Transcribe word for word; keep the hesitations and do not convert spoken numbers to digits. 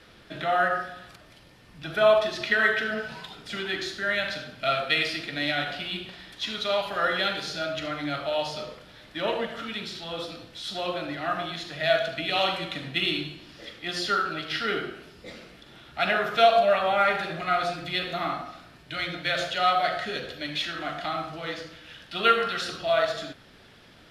Guard developed his character through the experience of uh, BASIC and A I T. She was all for our youngest son joining up also. The old recruiting slogan the Army used to have, to be all you can be, is certainly true. I never felt more alive than when I was in Vietnam, doing the best job I could to make sure my convoys delivered their supplies to them.